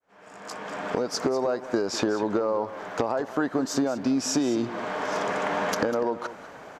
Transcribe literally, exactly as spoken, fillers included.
Let's go like this here. We'll go to high frequency on D C and it'll